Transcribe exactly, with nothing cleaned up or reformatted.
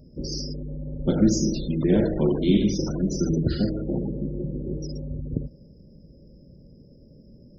Vergiss nicht, wie wertvoll jedes einzelne Geschöpf ist.